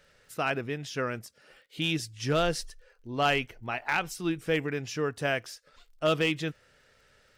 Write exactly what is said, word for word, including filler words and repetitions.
side of insurance. He's just like my absolute favorite InsurTechs of agents.